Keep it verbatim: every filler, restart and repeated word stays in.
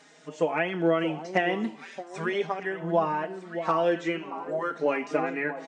So I am running ten three hundred watt halogen work lights on there.